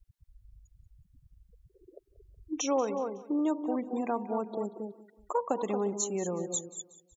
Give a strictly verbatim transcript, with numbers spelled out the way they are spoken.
джой у меня пульт не работает как отремонтировать